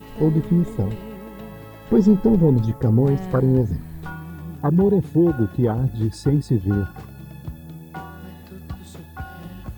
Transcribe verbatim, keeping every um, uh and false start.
ou definição. Pois então vamos de Camões para um exemplo. Amor é fogo que arde sem se ver.